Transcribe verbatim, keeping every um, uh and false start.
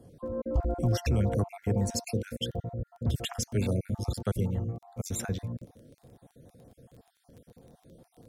uszczulonkował jednej ze sprzedawczy. Dziewczyna spojrzała na niego z rozbawieniem. W zasadzie